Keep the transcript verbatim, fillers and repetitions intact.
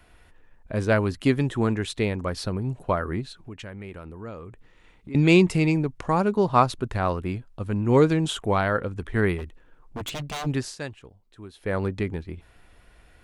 as I was given to understand by some inquiries which I made on the road, in maintaining the prodigal hospitality of a northern squire of the period, which he deemed essential to his family dignity.